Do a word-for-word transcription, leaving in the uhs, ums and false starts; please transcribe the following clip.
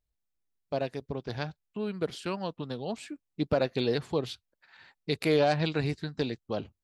para que protejas tu inversión o tu negocio y para que le des fuerza, es que hagas el registro intelectual.